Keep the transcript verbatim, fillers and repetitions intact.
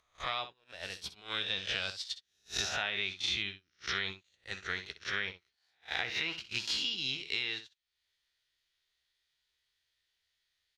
problem, and it's more than just deciding to drink and drink and drink. I think the key is